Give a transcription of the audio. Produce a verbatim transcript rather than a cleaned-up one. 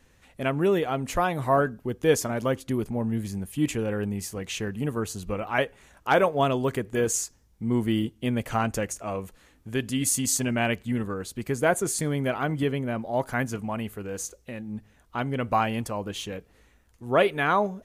And I'm really, I'm trying hard with this, and I'd like to do with more movies in the future that are in these like shared universes. But I, I don't want to look at this movie in the context of the D C cinematic universe, because that's assuming that I'm giving them all kinds of money for this and I'm going to buy into all this shit. Right now,